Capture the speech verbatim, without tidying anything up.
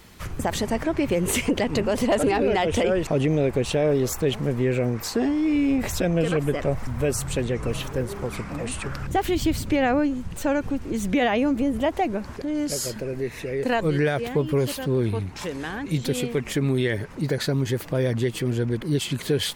Zawsze tak robię, więc dlaczego teraz miałam inaczej? Chodzimy do kościoła, jesteśmy wierzący i chcemy, żeby to wesprzeć jakoś w ten sposób Kościół. Zawsze się wspierało i co roku zbierają, więc dlatego. To jest taka tradycja jest tradycja od lat po prostu i, i to się podtrzymuje. I tak samo się wpaja dzieciom, żeby jeśli ktoś